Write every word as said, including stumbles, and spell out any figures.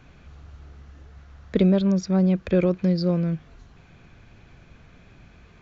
пример названия природной зоны